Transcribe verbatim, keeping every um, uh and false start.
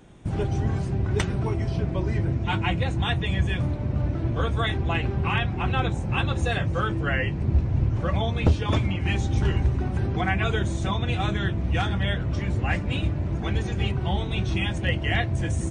the truth, this is what you should believe in. I, I guess my thing is if Birthright, like, I'm I'm not, I'm upset at Birthright for only showing me this truth. When I know there's so many other young American Jews like me, when this is the only chance they get to